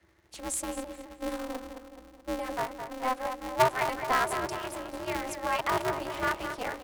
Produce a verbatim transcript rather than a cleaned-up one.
She was saying, no, never, never, never in a thousand days and years would I ever be happy here.